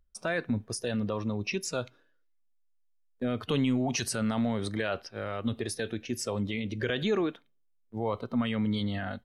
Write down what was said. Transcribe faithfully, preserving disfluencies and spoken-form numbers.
ставит, мы постоянно должны учиться. Кто не учится, на мой взгляд, ну, перестает учиться, он деградирует. Вот, это мое мнение.